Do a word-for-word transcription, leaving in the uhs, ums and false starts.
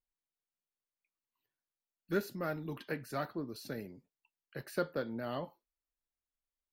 This man looked exactly the same, except that now